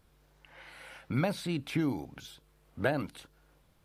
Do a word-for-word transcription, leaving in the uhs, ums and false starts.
Messy tubes, bent,